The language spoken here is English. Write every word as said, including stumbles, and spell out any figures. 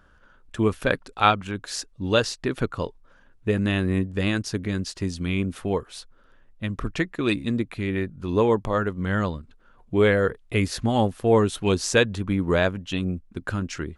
to effect objects less difficult than an advance against his main force, and particularly indicated the lower part of Maryland, where a small force was said to be ravaging the country